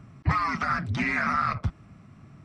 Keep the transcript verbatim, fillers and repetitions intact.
Pull that gear up!